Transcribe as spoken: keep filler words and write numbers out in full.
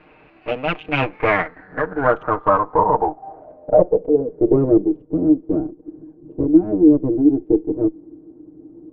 And that's now gone. Nobody else has that authority. That's what we have to do with the spring track. So now we have a leadership that has